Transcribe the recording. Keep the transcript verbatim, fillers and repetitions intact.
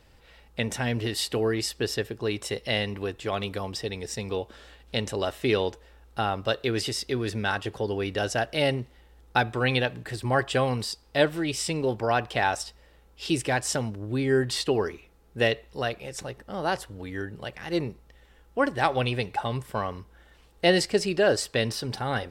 and timed his story specifically to end with Johnny Gomes hitting a single into left field. Um, but it was just, it was magical the way he does that. And I bring it up because Mark Jones, every single broadcast, he's got some weird story that, like, it's like, oh, that's weird. Like, I didn't, where did that one even come from? And it's because he does spend some time